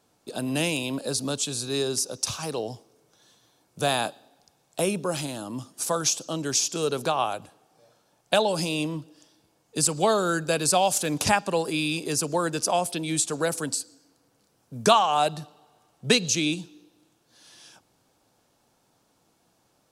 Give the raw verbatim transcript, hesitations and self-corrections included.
a name as much as it is a title that Abraham first understood of God. Elohim is a word that is often, capital E, is a word that's often used to reference God, big G.